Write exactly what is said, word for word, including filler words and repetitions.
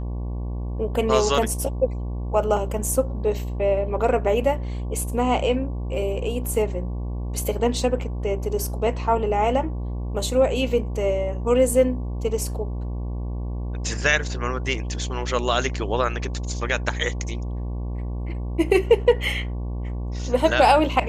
وكان وكان بتهزري؟ الثقب. والله كان ثقب في مجرة بعيدة اسمها ام سبعة وثمانين باستخدام شبكة تلسكوبات حول العالم، مشروع ايفنت هوريزن تلسكوب. انت ازاي عرفت المعلومات دي؟ انت بسم الله ما شاء الله عليك، والله انك انت بتتفرج على الدحيح كتير. بحب لا. قوي الحاجات